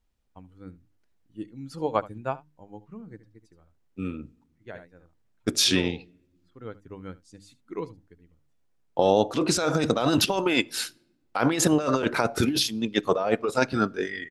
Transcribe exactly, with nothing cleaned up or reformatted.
아 무슨 이게 음소거가 된다? 어 뭐 그러면 괜찮겠지만 음, 그게 아니잖아. 그치. 그대로 소리가 들어오면 진짜 시끄러워서 못 견디거든. 어, 그렇게 생각하니까 나는 처음에 남의 생각을 다 들을 수 있는 게 더 나을 거라 생각했는데